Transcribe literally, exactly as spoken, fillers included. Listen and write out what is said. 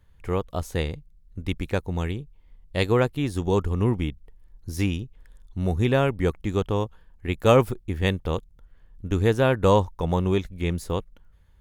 ভিতৰত আছে দীপিকা কুমাৰী, এগৰাকী যুৱ ধনুৰ্বিদ যি মহিলাৰ ব্যক্তিগত ৰিকাৰ্ভ ইভেণ্টত দুহেজাৰ দহ কমনৱেলথ গেমছত